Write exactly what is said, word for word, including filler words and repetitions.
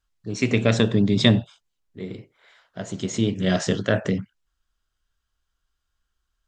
Le hiciste caso a tu intuición. Le- Así que sí, le acertaste.